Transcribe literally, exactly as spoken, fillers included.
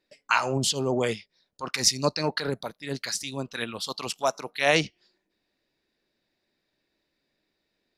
a un solo güey, porque si no tengo que repartir el castigo entre los otros cuatro que hay.